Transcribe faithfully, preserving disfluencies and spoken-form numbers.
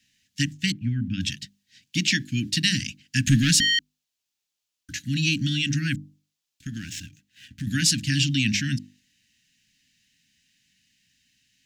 that fit your budget. Get your quote today at Progressive. twenty-eight million drivers. Progressive. Progressive Casualty Insurance.